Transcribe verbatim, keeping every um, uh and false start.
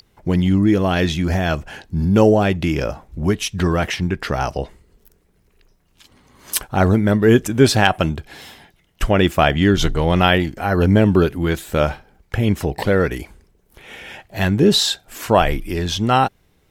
when you realize you have no idea which direction to travel. I remember it. This happened twenty-five years ago, and I, I remember it with uh, painful clarity. And this fright is not